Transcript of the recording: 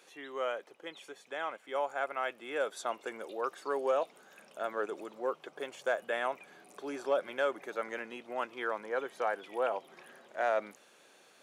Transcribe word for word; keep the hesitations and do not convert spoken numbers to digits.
To, uh, to pinch this down, if y'all have an idea of something that works real well, um, or that would work to pinch that down, please let me know, because I'm going to need one here on the other side as well. Um,